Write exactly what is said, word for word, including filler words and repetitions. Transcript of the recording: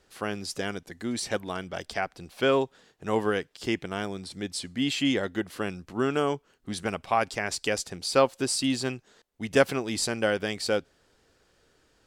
friends down at the Goose, headlined by Captain Phil. And over at Cape and Islands Mitsubishi, our good friend Bruno, who's been a podcast guest himself this season. We definitely send our thanks out